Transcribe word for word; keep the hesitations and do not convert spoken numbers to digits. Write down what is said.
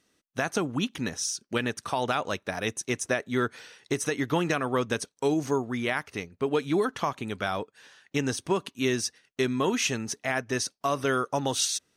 That's a weakness when it's called out like that. It's it's that you're it's that you're going down a road that's overreacting. But what you're talking about in this book is emotions add this other almost